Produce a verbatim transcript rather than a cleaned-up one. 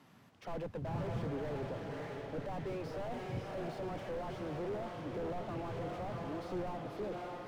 Charge up the battery, should be ready to go. With that being said, thank you so much for watching the video. Good luck on watching the truck, and we'll see you out in the field.